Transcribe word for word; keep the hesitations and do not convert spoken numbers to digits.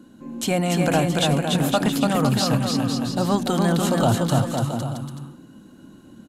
Tiene in braccio un fagottino rosso, avvolto nel fagotta.